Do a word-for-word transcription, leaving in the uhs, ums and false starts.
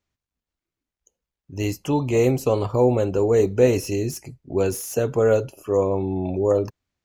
These two games on home and away basis were separate from World Cup.